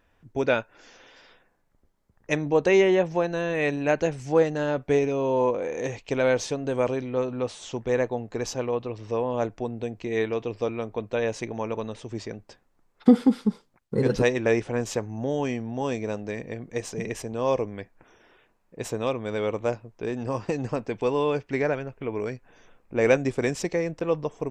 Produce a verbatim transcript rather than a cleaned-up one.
Puta, en botella ya es buena, en lata es buena, pero es que la versión de barril lo, lo supera con creces a los otros dos, al punto en que los otros dos lo encontráis así como loco no es suficiente. Mira tú. ¿Cachai? La diferencia es muy, muy grande, es, es- es enorme, es enorme, de verdad. Te- No, no te puedo explicar a menos que lo probéis. La gran diferencia que hay entre los dos